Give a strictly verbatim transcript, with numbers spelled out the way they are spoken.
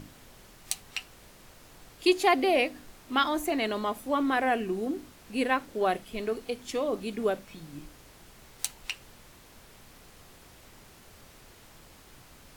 Kich adek ma oseneno mafua maralum gi rakwar kendo e choo gidwa pii.